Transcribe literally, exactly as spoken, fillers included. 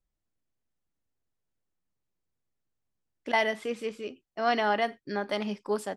Claro, sí, sí, sí. Bueno, ahora no tenés excusa,